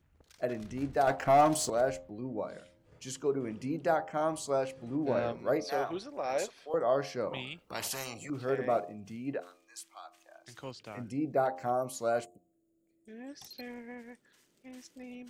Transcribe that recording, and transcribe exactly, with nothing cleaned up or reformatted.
at Indeed.com slash Blue Wire. Just go to Indeed.com slash Blue Wire um, right so now. So who's alive? Support our show Me? by saying you okay. heard about Indeed on this podcast. And co-star. Indeed.com slash Mister His name